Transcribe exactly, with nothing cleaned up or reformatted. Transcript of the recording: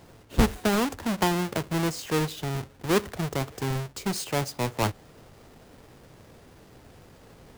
He found combating administration with conducting too stressful for him.